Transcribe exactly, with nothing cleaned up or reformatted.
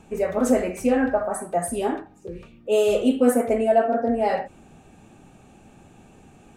que sea por selección o capacitación, sí. eh, y pues he tenido la oportunidad